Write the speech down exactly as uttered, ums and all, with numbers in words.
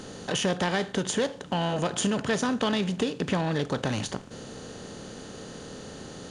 Je t'arrête tout de suite. On va, tu nous présentes ton invité et puis on l'écoute à l'instant.